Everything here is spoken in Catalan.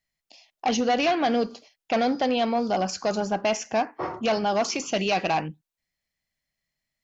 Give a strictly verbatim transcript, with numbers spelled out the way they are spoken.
Ajudaria el menut, que no entenia molt de les coses de pesca, i el negoci seria gran.